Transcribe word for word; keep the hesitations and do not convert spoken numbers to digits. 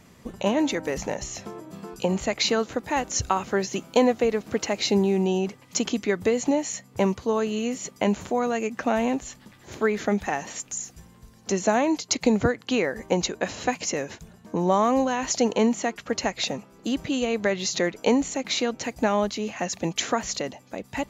and your business. Insect Shield for Pets offers the innovative protection you need to keep your business, employees, and four-legged clients free from pests. Designed to convert gear into effective, long-lasting insect protection, E P A-registered Insect Shield technology has been trusted by pet